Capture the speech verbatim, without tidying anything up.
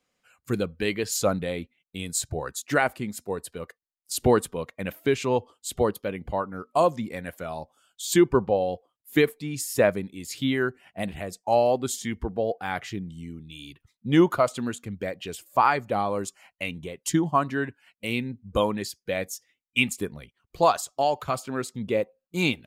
for the biggest Sunday in sports. DraftKings Sportsbook, Sportsbook, an official sports betting partner of the N F L. Super Bowl fifty-seven is here, and it has all the Super Bowl action you need. New customers can bet just five dollars and get two hundred dollars in bonus bets instantly. Plus, all customers can get in